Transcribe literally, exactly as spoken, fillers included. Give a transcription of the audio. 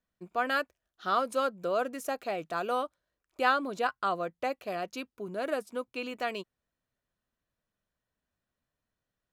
ल्हानपणांत हांव जो दर दिसा खेळटालों त्या म्हज्या आवडट्या खेळाची पुनर्रचणूक केली तांणी.